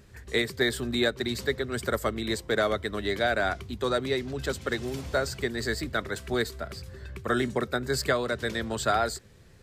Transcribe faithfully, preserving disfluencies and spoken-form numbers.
Este es un día triste que nuestra familia esperaba que no llegara y todavía hay muchas preguntas que necesitan respuestas. Pero lo importante es que ahora tenemos a Asia.